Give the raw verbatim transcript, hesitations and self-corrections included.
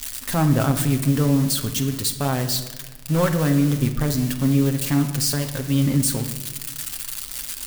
Come to offer you condolence which you would despise, nor do I mean to be present when you would account the sight of me an insult.